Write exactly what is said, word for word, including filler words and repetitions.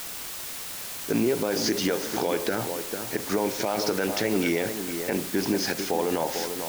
The nearby city of Kreuter had grown faster than Tangier, and business had fallen off.